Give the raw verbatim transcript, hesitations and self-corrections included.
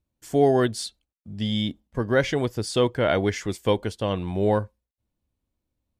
forwards, the progression with Ahsoka I wish was focused on more.